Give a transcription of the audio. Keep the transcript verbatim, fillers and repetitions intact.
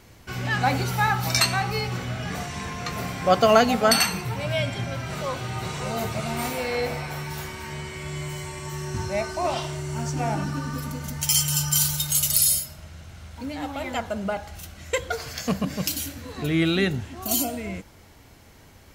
Lagi Pak, potong lagi. Potong lagi Pak. Ini aja tuh. Oh, potong lagi. Repot, Aslan. Ini apa? Cotton bud. Lilin.